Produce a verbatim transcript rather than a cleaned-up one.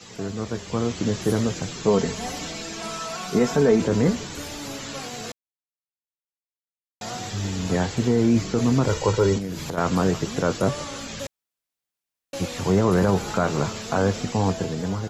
pero no recuerdo quiénes eran los actores. ¿Ella sale ahí también? Ya sí le he visto, no me recuerdo bien el trama de qué trata. Y que voy a volver a buscarla, a ver si cuando terminemos de